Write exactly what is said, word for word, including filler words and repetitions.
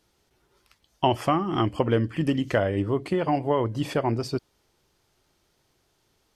Enfin, un problème plus délicat à évoquer renvoie aux différentes associations.